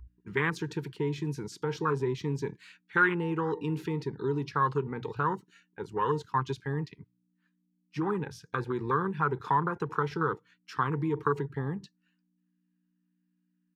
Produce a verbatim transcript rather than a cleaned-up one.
advanced certifications and specializations in perinatal, infant, and early childhood mental health, as well as conscious parenting. Join us as we learn how to combat the pressure of trying to be a perfect parent,